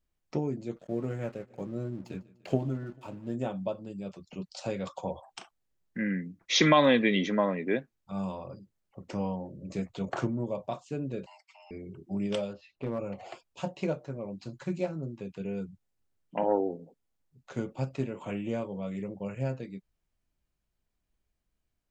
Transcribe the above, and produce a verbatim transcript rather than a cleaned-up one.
또 인제 고려해야 될 거는 인제 돈을 받느냐 안 받느냐도 좀 차이가 커. 음. 십만 원이든 이십만 원이든? 어. 보통 인제 좀 근무가 빡센 데 그 우리가 쉽게 말하는 파티 같은 걸 엄청 크게 하는 데들은 어우. 그 파티를 관리하고 막 이런 걸 해야 되기